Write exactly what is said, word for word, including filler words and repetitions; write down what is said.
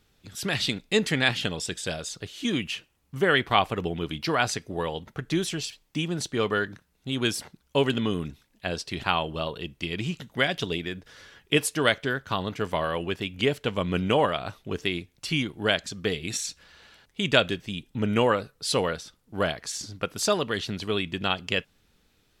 smashing international success, a huge, very profitable movie, Jurassic World. Producer Steven Spielberg, he was over the moon as to how well it did. He congratulated its director, Colin Trevorrow, with a gift of a menorah with a T-Rex base. He dubbed it the Menorahsaurus Rex, but the celebrations really did not get